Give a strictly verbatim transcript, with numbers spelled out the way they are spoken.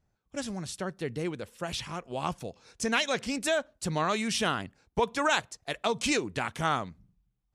Who doesn't want to start their day with a fresh, hot waffle? Tonight, La Quinta, tomorrow you shine. Book direct at L Q dot com.